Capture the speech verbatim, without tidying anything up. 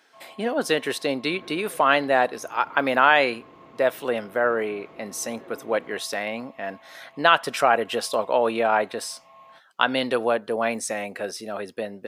You know what's interesting? Do you do you find that is I, I mean I definitely am very in sync with what you're saying, and not to try to just talk. Oh yeah, I just I'm into what Dwayne's saying because you know he's been